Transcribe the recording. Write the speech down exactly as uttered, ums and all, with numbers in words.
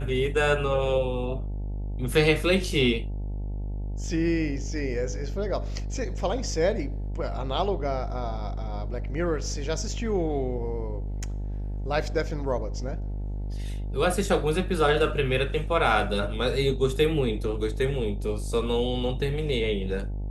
vida no... me fez refletir. Sim, sim, esse foi legal. Você, falar em série, análoga a, a Black Mirror, você já assistiu Life, Death and Robots, né? Eu assisti alguns episódios da primeira temporada, mas eu gostei muito, gostei muito. Só não, não terminei ainda.